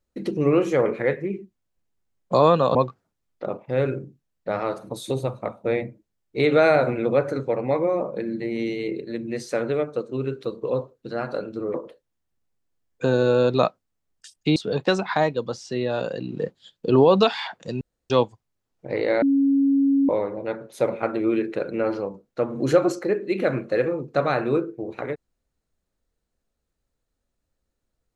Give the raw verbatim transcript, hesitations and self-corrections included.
التكنولوجيا والحاجات دي. اه انا برمجة. طب حلو، ده تخصصك حرفيا. ايه بقى من لغات البرمجة اللي اللي بنستخدمها في تطوير التطبيقات بتاعت اندرويد؟ آه لا، في كذا حاجة بس هي ال... الواضح ان جافا. هي اه يعني انا كنت سامع حد بيقول الك- انها جافا. طب وجافا سكريبت دي كان تقريبا تبع الويب وحاجات.